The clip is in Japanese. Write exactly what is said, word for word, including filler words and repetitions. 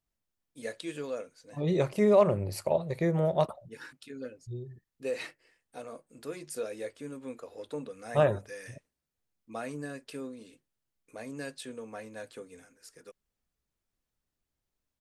野球場があるんですね。え野球あるんですか？野球もあった。野球があるんです。えで、あの、ドイツは野球の文化ほとんどないはい。ので、マイナー競技、マイナー中のマイナー競技なんですけど、